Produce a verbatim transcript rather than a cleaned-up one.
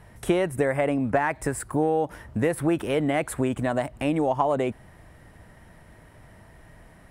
Kids, they're heading back to school this week and next week. Now, the annual holiday